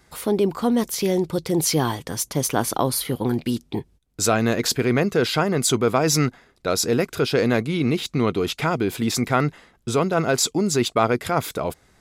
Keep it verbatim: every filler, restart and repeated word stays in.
von dem kommerziellen Potenzial, das Teslas Ausführungen bieten. Seine Experimente scheinen zu beweisen, dass elektrische Energie nicht nur durch Kabel fließen kann, sondern als unsichtbare Kraft auf